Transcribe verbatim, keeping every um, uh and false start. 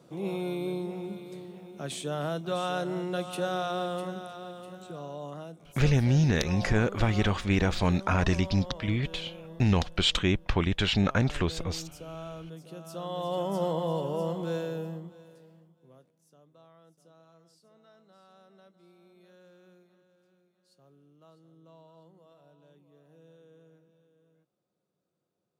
Wilhelmine Enke war jedoch weder von adeligen Geblüt noch bestrebt, politischen Einfluss aus